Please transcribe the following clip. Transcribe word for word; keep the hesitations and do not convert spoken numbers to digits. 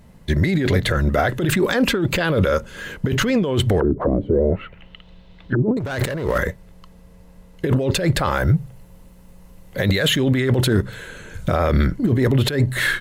immediately turned back, but if you enter Canada between those border crossings, you're going back anyway. It will take time, and yes, you'll be able to um, you'll be able to take